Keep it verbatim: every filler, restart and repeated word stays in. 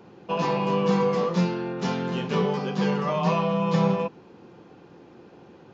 You know that there are